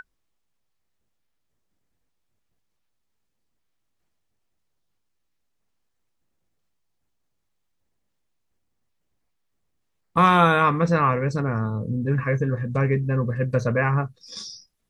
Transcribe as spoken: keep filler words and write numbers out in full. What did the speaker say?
اه عامة العربيات انا من ضمن الحاجات اللي بحبها جدا وبحب اتابعها.